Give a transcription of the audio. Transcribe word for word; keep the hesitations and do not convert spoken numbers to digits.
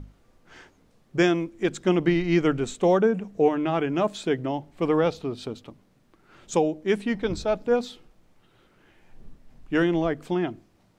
then it's going to be either distorted or not enough signal for the rest of the system. So if you can set this, you're in like Flynn.